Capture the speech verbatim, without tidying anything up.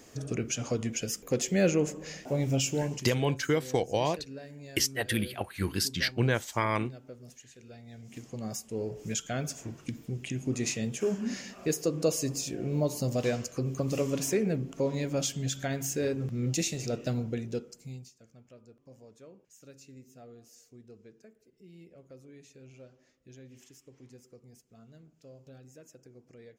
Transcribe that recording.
który przechodzi przez Koćmierzów, ponieważ łączy... Der Monteur vor Ort ist natürlich auch juristisch unerfahren. Na pewno z przesiedleniem kilkunastu mieszkańców lub kilku, kilkudziesięciu. Jest to dosyć mocno wariant kontrowersyjny, ponieważ mieszkańcy dziesięć lat temu byli dotknięci tak naprawdę powodzią, stracili cały swój dobytek i okazuje się, że jeżeli wszystko pójdzie zgodnie z planem, to realizacja tego projektu